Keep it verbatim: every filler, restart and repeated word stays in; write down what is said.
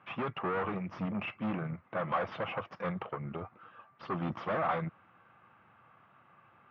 vier Tore in sieben Spielen der Meisterschaftsendrunde sowie zwei Ein